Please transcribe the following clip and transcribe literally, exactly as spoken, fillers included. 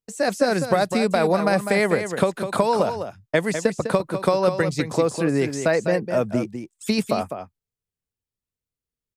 This episode is brought to you by one of my favorites, Coca-Cola. Every sip of Coca-Cola brings you closer to the excitement of the FIFA.